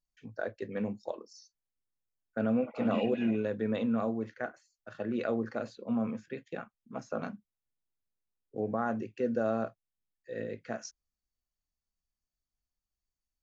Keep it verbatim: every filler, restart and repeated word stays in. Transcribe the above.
مش متأكد منهم خالص. فأنا ممكن أقول بما إنه أول كأس أخليه أول كأس أمم إفريقيا مثلا، وبعد كده كأس